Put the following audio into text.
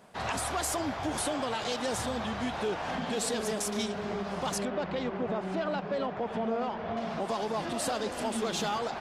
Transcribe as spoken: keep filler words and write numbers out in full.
À soixante pour cent dans la réalisation du but de, de Czerwierski, parce que Bakayoko va faire l'appel en profondeur. On va revoir tout ça avec François Charles.